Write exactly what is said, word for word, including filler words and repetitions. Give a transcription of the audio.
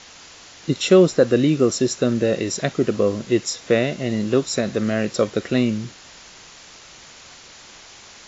It shows that the legal system there is equitable, it's fair, and it looks at the merits of the claim.